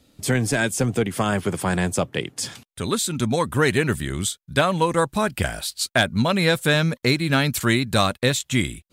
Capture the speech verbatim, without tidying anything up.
It turns at seven thirty-five with a finance update. To listen to more great interviews, download our podcasts at money f m eight nine three dot s g.